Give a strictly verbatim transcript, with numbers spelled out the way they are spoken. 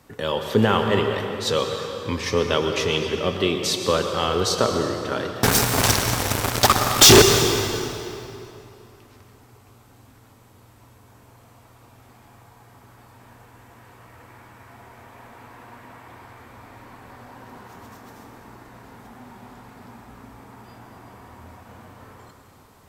L for now anyway, so I'm sure that will change with updates, but uh, let's start with Riptide.